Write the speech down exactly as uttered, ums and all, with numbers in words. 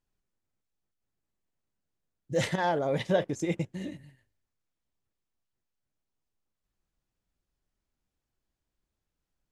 Ah, la verdad que sí.